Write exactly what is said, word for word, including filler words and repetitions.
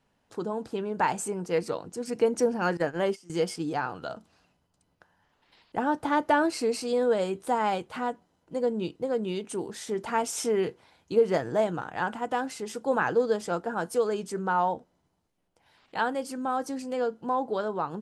普通平民百姓这种，就是跟正常的人类世界是一样的。然后他当时是因为在他那个女那个女主是她是一个人类嘛，然后他当时是过马路的时候刚好救了一只猫，然后那只猫就是那个猫国的王